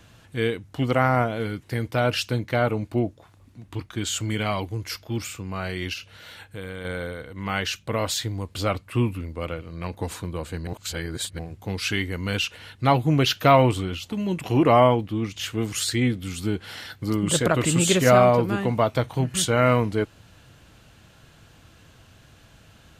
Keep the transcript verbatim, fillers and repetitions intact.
poderá tentar estancar um pouco, porque assumirá algum discurso mais, uh, mais próximo, apesar de tudo, embora não confunda, obviamente, que saia desse com o Chega, mas em algumas causas do mundo rural, dos desfavorecidos, de, do da setor social, do combate à corrupção, uhum. de